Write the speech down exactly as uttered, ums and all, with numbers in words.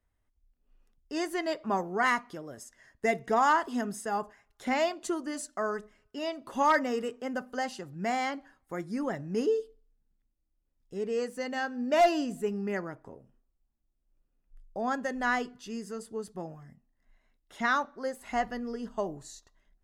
Isn't it miraculous that God himself came to this earth incarnated in the flesh of man for you and me? It is an amazing miracle. On the night Jesus was born, countless heavenly hosts